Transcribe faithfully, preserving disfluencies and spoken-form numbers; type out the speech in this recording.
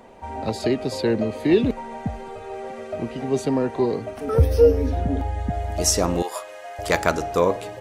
Aceita ser meu filho? O que, que você marcou? Esse amor que a cada toque